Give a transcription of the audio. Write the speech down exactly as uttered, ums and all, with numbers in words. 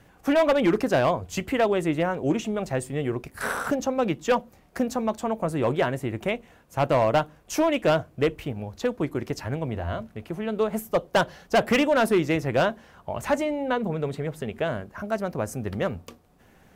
훈련 가면 이렇게 자요. 지피라고 해서 이제 한 오륙십 명 잘 수 있는 이렇게 큰 천막 있죠? 큰 천막 쳐놓고 나서 여기 안에서 이렇게 자더라. 추우니까 내피, 뭐 체육복 입고 이렇게 자는 겁니다. 이렇게 훈련도 했었다. 자, 그리고 나서 이제 제가 어, 사진만 보면 너무 재미없으니까 한 가지만 더 말씀드리면